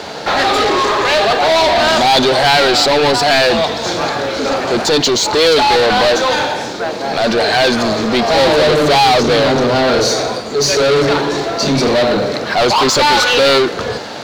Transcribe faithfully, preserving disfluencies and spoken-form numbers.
Nigel Harris almost had potential steals there, but Nigel Harris to be called for the foul there. Harris, this third, team's eleven. Harris picks up his third.